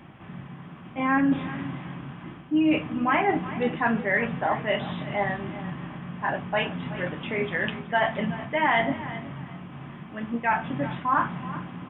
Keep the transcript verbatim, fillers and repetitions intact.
And he might have become very selfish and had a fight for the treasure, but instead, when he got to the top,